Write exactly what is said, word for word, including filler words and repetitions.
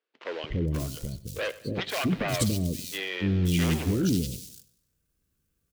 prolonging the process. Right. We talked about in January